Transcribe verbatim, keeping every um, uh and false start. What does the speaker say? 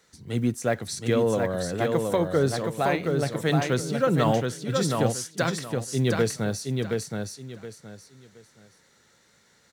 Maybe it's lack of skill or lack of focus or lack of interest. You don't know. You just feel stuck in your business, in your business, in your business, in your business.